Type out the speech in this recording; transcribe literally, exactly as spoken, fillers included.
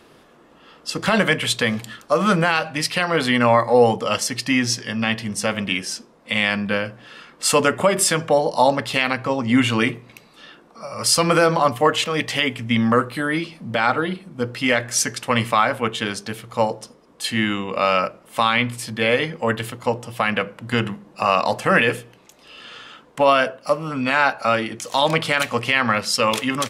So kind of interesting. Other than that, these cameras, you know, are old, uh, sixties and nineteen seventies. And uh, so they're quite simple, all mechanical, usually. Uh, some of them, unfortunately, take the Mercury battery, the P X six twenty-five, which is difficult to uh, find today, or difficult to find a good uh, alternative. But other than that, uh, it's all mechanical cameras, so even with